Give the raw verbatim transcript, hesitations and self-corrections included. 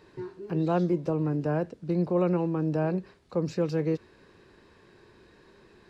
En l'àmbit del mandat, vinculen el mandant com si els hagués